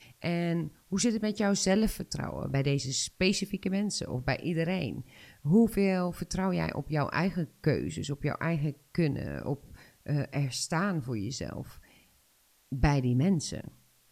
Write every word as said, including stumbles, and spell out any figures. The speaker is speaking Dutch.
En hoe zit het met jouw zelfvertrouwen bij deze specifieke mensen of bij iedereen? Hoeveel vertrouw jij op jouw eigen keuzes, op jouw eigen kunnen, op uh, er staan voor jezelf bij die mensen?